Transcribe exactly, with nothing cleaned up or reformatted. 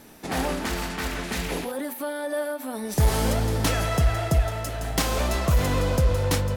What if our love runs out?